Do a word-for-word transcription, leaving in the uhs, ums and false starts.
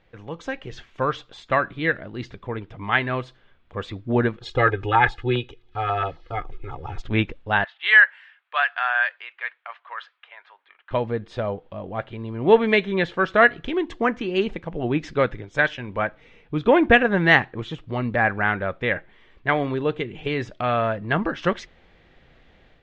It looks like his first start here, at least according to my notes. Of course, he would have started last week, uh, uh, not last week, last year, but uh, it got, of course, canceled due to COVID. So uh, Joaquin Niemann will be making his first start. He came in twenty-eighth a couple of weeks ago at the concession, but it was going better than that. It was just one bad round out there. Now, when we look at his uh, number of strokes,